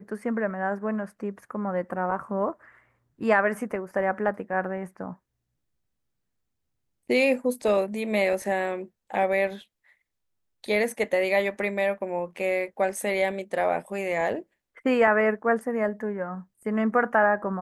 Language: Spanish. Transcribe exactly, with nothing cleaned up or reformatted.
tú siempre me das buenos tips como de trabajo y a ver si te gustaría platicar de esto. Sí, justo, dime, o sea, a ver, ¿quieres que te diga yo primero como que cuál sería mi trabajo ideal? Sí, a ver, ¿cuál sería el tuyo? Si no importara como